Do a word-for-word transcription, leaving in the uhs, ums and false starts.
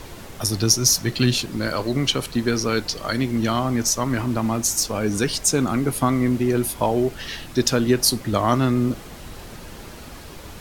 Also, das ist wirklich 'ne Errungenschaft, die wir seit einigen Jahren jetzt haben. Wir haben damals zweisechzehn angefangen im D L V detailliert zu planen.